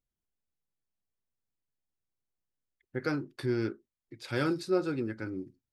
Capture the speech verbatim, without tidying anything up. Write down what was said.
약간 그 자연 친화적인 약간